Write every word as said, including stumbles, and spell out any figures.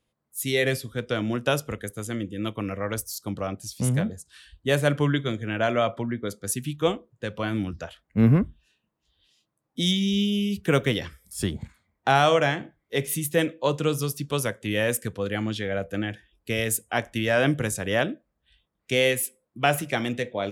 sí eres sujeto de multas, pero que estás emitiendo con errores tus comprobantes fiscales. Uh-huh. Ya sea al público en general o a público específico, te pueden multar. Uh-huh. Y creo que ya. Sí. Ahora, existen otros dos tipos de actividades que podríamos llegar a tener, que es actividad empresarial, que es básicamente cualquier